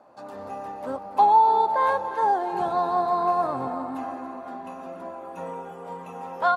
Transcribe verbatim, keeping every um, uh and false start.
The old and the young.